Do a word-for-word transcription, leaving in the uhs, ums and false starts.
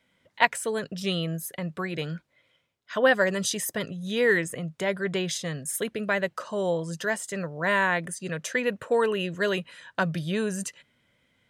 excellent genes and breeding. However, then she spent years in degradation, sleeping by the coals, dressed in rags, you know, treated poorly, really abused.